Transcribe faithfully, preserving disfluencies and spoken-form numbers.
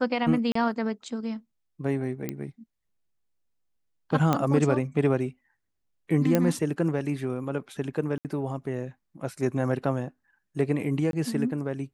वगैरह हम्म, में दिया होता है बच्चों के। वही वही वही वही। पर अब हाँ, तुम अब मेरी पूछो। बारी मेरी बारी। इंडिया में हम्म। सिलिकॉन वैली जो है, मतलब सिलिकॉन वैली तो वहाँ पे है असलियत में, अमेरिका में है। लेकिन इंडिया की हम्म। Silicon valley